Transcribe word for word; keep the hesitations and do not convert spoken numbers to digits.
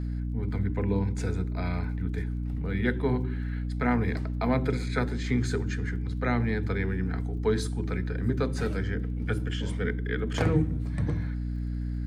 tam vypadlo C Z a Duty. Jako správný amatér začátečník se učím všechno správně, tady vidím nějakou pojistku, tady to je imitace, takže bezpečný směr je dopředu.